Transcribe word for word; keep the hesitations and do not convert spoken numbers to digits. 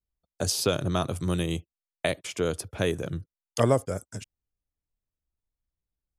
a certain amount of money extra to pay them. I love that, actually.